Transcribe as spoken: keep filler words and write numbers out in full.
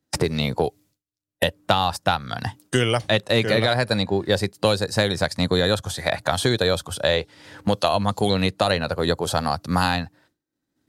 niinku, että taas tämmöinen. Kyllä. Et ei, kyllä. Eikä lähdetä niinku, ja sitten toisen sen lisäksi, niinku, ja joskus siihen ehkä on syytä, joskus ei. Mutta olen kuullut niitä tarinoita, kun joku sanoo, että mä en,